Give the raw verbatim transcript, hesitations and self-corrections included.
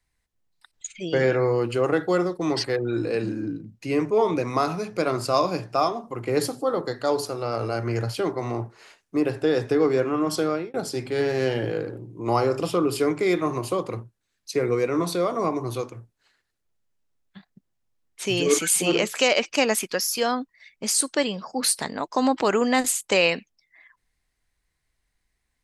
Sí, Pero yo recuerdo como que el, el tiempo donde más desesperanzados estábamos, porque eso fue lo que causa la, la emigración, como, mira, este, este gobierno no se va a ir, así que no hay otra solución que irnos nosotros. Si el gobierno no se va, nos vamos nosotros. sí, Yo sí, sí. recuerdo, Es que, es que la situación es súper injusta, ¿no? Como por unas, este,